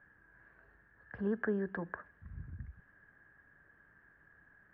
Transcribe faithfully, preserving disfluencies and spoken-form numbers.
клипы ютуб